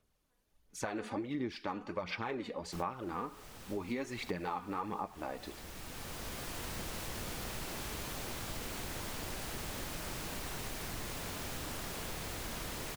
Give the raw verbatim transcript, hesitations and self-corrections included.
Seine Familie stammte wahrscheinlich aus Varna, woher sich der Nachname ableitet.